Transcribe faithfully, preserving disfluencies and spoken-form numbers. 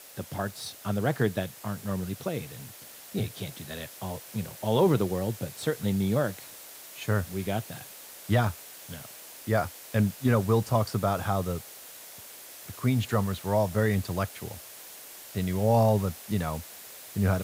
the parts on the record that aren't normally played. And you know, you can't do that at all, you know, all over the world, but certainly New York. Sure. We got that. Yeah. No. Yeah. And, you know, Will talks about how the, the Queen's drummers were all very intellectual. They knew all the, you know, they knew how to